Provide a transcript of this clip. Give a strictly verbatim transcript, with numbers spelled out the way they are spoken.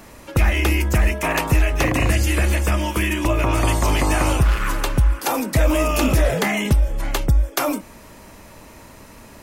I'm coming today. I'm